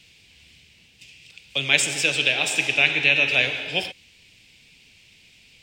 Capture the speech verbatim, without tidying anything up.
Und meistens ist ja so der erste Gedanke, der da gleich hochkommt.